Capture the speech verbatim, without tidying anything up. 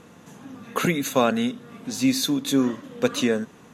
Khrih fa nih Jesuh cu Pathian